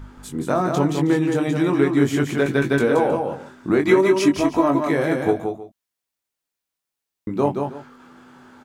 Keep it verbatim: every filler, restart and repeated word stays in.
좋습니다. 점심 메뉴 정해주는 라디오쇼 기다리다요. 라디오는 쥐팍과 함께 고고.